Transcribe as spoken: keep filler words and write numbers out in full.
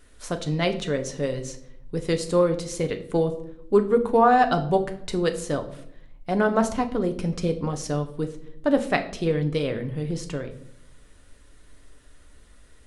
Such a nature as hers, with her story to set it forth, would require a book to itself, and I must happily content myself with but a fact here and there in her history.